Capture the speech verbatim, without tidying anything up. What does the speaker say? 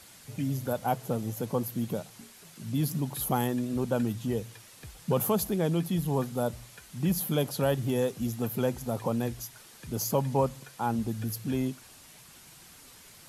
piece that acts as the second speaker. This looks fine, no damage here. But first thing I noticed was that this flex right here is the flex that connects the subboard and the display